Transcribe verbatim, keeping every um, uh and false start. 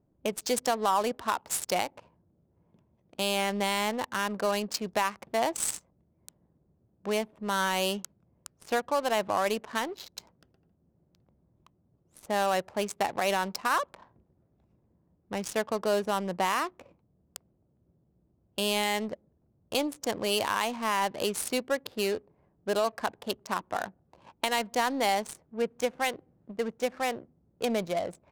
It's just a lollipop stick. And then I'm going to back this with my circle that I've already punched. So I place that right on top. My circle goes on the back. And instantly I have a super cute little cupcake topper. And I've done this with different, with different images.